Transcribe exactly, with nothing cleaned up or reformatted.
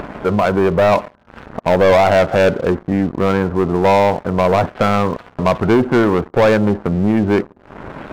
that might be about. Although I have had a few run-ins with the law in my lifetime. My producer was playing me some music